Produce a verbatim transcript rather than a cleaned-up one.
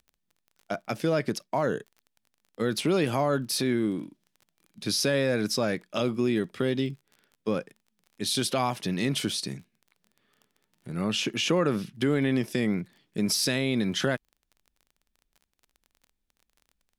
I, I feel like it's art, or it's really hard to to say that it's like ugly or pretty, but it's just often interesting. You know, sh- short of doing anything insane and trash.